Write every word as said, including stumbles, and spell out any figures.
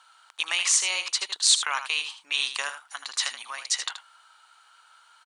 Emaciated, scraggy, meagre and attenuated.